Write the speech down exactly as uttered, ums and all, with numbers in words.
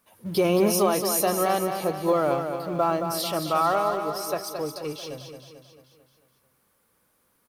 Games like Senran Kagura combines Shambara with sexploitation.